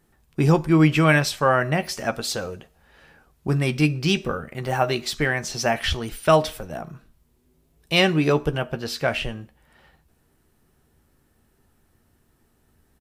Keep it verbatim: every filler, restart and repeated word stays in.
We hope you'll rejoin us for our next episode, when they dig deeper into how the experience has actually felt for them. And we open up a discussion